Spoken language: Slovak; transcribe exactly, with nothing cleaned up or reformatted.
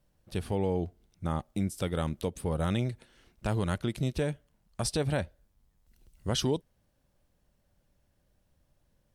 te follow na Instagram Top for Running, tak ho nakliknite a ste v hre. Vašu